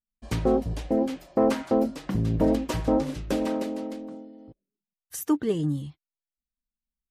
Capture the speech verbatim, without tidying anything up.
Вступление.